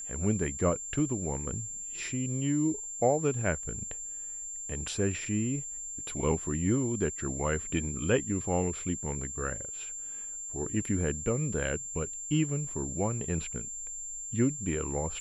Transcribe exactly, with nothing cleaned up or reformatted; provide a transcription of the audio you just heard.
And when they got to the woman, she knew all that happened. And says she, "It's well for you that your wife didn't let you fall asleep on the grass. For if you had done that, but even for one instant, you'd be a lost